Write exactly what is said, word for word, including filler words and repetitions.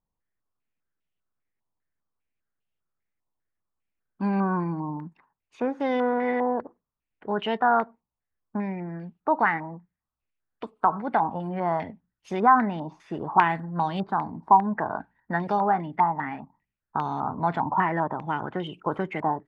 嗯，其实我觉得，嗯，不管不懂不懂音乐，只要你喜欢某一种风格，能够为你带来呃某种快乐的话，我就我就觉得